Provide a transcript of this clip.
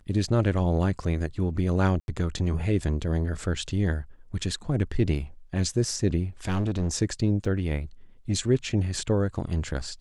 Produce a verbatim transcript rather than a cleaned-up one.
It is not at all likely that you will be allowed to go to New Haven during your first year, which is quite a pity, as this city, founded in sixteen thirty-eight, is rich in historical interest.